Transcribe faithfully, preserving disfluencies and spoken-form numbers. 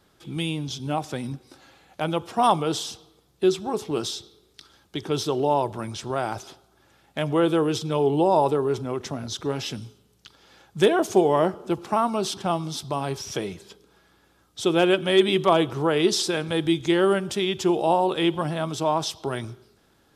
means nothing, and the promise is worthless, because the law brings wrath. And where there is no law, there is no transgression. Therefore, the promise comes by faith, so that it may be by grace and may be guaranteed to all Abraham's offspring,